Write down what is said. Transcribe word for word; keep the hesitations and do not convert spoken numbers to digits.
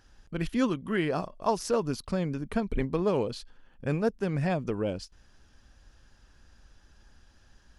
But if you'll agree, I'll, I'll sell this claim to the company below us and let them have the rest.